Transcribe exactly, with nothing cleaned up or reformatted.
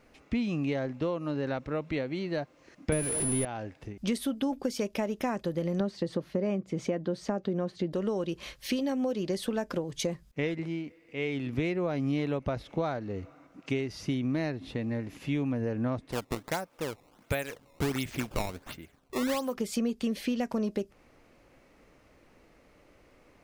spinghi al dono della propria vita per gli altri. Gesù dunque si è caricato delle nostre sofferenze, si è addossato i nostri dolori fino a morire sulla croce. Egli è il vero agnello pasquale che si immerge nel fiume del nostro peccato per purificarci. Un uomo che si mette in fila con i peccati.